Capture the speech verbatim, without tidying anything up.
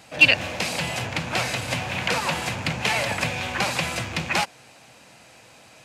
切る。